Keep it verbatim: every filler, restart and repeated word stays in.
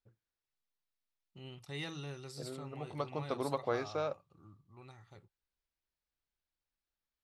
مم. هي اللي لذيذ فيها اللي المية، ممكن ما تكون المية تجربة كويسة. بصراحة لونها حلو.